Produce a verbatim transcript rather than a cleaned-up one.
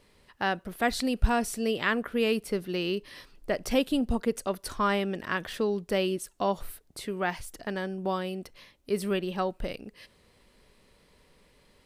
uh, professionally, personally, and creatively, that taking pockets of time and actual days off to rest and unwind is really helping.